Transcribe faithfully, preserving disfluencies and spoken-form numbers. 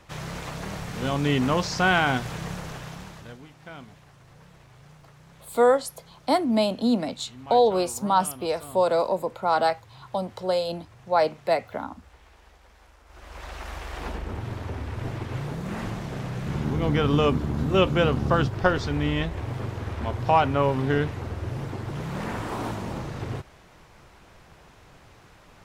We don't need no sign that we coming. First and main image always must be a photo of a product on plain white background. We're gonna get a little, little bit of first person in. My partner over here.